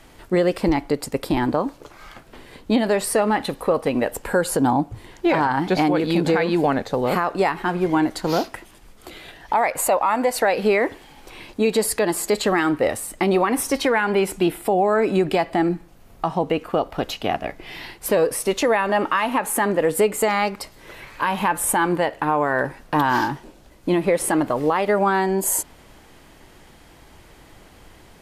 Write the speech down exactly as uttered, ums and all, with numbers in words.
really connected to the candle. You know, there's so much of quilting that's personal. Yeah, uh, just and what you, you do, how you want it to look. How, yeah, how you want it to look. All right, so on this right here, you're just going to stitch around this. And you want to stitch around these before you get them a whole big quilt put together. So stitch around them. I have some that are zigzagged. I have some that are, uh, you know, here's some of the lighter ones.